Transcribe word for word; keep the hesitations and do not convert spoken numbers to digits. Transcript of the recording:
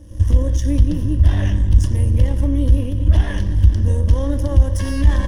Poetry is making for me. The one for tonight.